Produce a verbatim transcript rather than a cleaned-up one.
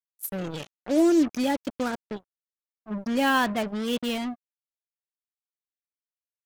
Ой, он для теплоты, для доверия.